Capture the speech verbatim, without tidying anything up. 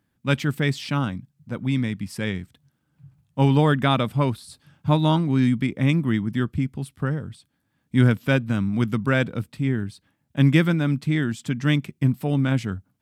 Let your face shine, that we may be saved. O Lord God of hosts, how long will you be angry with your people's prayers? You have fed them with the bread of tears, and given them tears to drink in full measure.